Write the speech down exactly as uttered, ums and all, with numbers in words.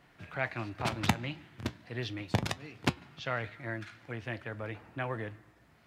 Crack on popping. Is that me? It is me. It's me. Sorry, Aaron. What do you think there, buddy? No, we're good.